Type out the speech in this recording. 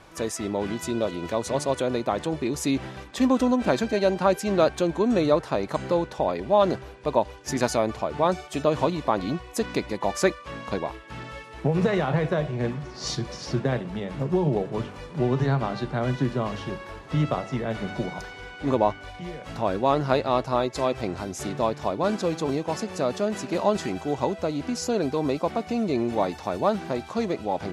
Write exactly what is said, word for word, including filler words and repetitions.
國際事務與戰略研究所所長李大中表示，川普總統提出嘅印太戰略儘管未有提及到台灣，不過事實上台灣絕對可以扮演積極嘅角色。佢話：我們在亞太再平衡時時代裡面，問我我我的想法是，台灣最重要的是第一把自己的安全顧好。咁佢話：台灣喺亞太再平衡時代，台灣最重要嘅角色就係將自己安全顧好。第二，必須令到美國、北京認為台灣係區域和平